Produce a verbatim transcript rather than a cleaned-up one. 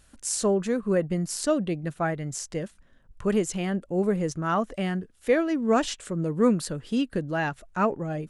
The soldier, who had been so dignified and stiff, put his hand over his mouth and fairly rushed from the room so he could laugh outright.